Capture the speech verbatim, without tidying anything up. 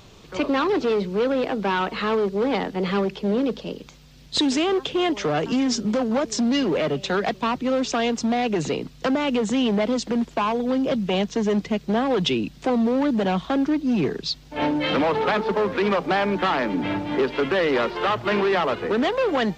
Technology is really about how we live and how we communicate. Suzanne Cantra is the What's New editor at Popular Science magazine, a magazine that has been following advances in technology for more than a hundred years. The most fanciful dream of mankind is today a startling reality. Remember when